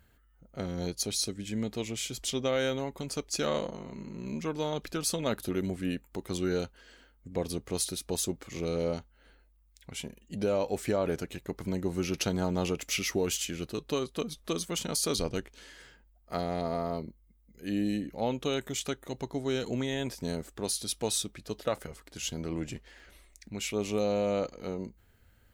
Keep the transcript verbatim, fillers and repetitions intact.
Coś, co widzimy, to, że się sprzedaje no, koncepcja Jordana Petersona, który mówi, pokazuje w bardzo prosty sposób, że właśnie idea ofiary, tak jako pewnego wyrzeczenia na rzecz przyszłości, że to, to, to, jest, to jest właśnie asceza, tak? A, i on to jakoś tak opakowuje umiejętnie, w prosty sposób i to trafia faktycznie do ludzi. Myślę, że